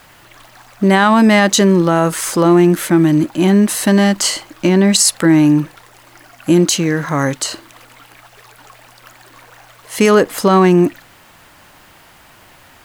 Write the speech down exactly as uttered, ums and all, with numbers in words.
Now imagine love flowing from an infinite inner spring into your heart. Feel it flowing